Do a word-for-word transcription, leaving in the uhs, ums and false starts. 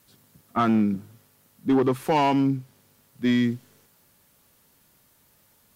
and they were to form the